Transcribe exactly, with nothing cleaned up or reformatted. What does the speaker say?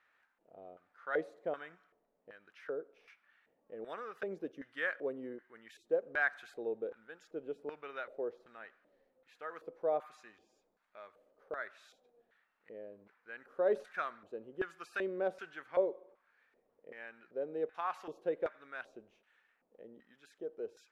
uh, Christ coming and the church. And one of the things that you get when you when you step back just a little bit, and Vince did just a little bit of that for us tonight. You start with the prophecies of Christ. And then Christ comes and he gives the same message of hope. And then the apostles take up the message. And you just get this